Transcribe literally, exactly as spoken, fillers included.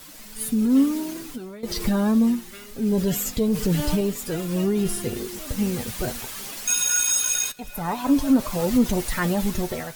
Smooth, rich caramel, and the distinctive taste of Reese's peanut butter. If Sarah hadn't told Nicole, who told Tanya, who told Erica,